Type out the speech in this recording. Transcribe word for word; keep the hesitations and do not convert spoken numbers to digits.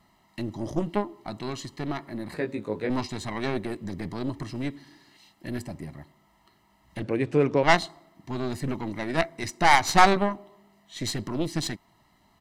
en conjunto a todo el sistema energético que hemos desarrollado y que, del que podemos presumir en esta tierra. El proyecto del Cogas, puedo decirlo con claridad, está a salvo si se produce sequía.